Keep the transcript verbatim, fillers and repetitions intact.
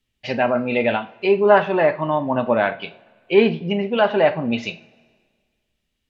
সাথে আবার মিলে গেলাম, এইগুলো আসলে এখনো মনে পড়ে আর কি। এই জিনিসগুলো আসলে এখন মিসিং।